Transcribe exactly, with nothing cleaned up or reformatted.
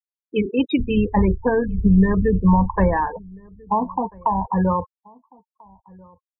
Il étudie à l'école du Meuble de Montréal, rencontrant alors